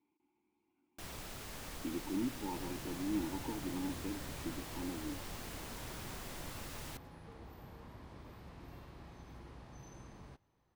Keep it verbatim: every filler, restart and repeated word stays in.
Il est connu pour avoir établi un record de montagne sur ses écrans navals.